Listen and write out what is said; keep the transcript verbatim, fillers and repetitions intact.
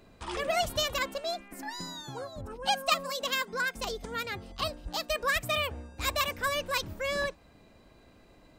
It really stands out to me. Sweet. It's definitely to have blocks that you can run on. And if they're blocks that are uh, that are colored like fruit,